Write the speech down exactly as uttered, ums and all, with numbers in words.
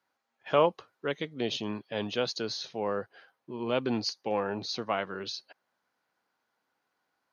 Help, recognition and justice for Lebensborn survivors.